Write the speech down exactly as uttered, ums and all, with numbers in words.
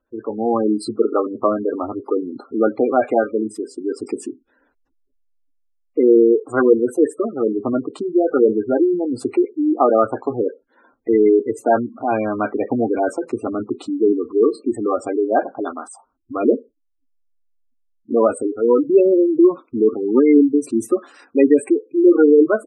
Es como el super brownie para vender más rico del mundo. Igual te va a quedar delicioso, yo sé que sí. Eh, revuelves esto, revuelves la mantequilla, revuelves la harina, no sé qué, y ahora vas a coger eh, esta uh, materia como grasa, que es la mantequilla y los huevos, y se lo vas a agregar a la masa, ¿vale? Lo vas a ir revolviendo, lo revuelves, listo. La idea es que lo revuelvas